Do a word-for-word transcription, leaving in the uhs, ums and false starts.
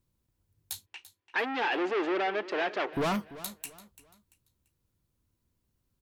Anya Ali zai zo ranar Talata kuwa?